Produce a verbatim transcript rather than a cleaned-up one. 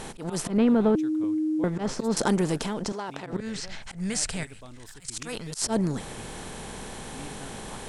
It was the name of those where vessels under the Count de la Pérouse had miscarried. I straightened suddenly.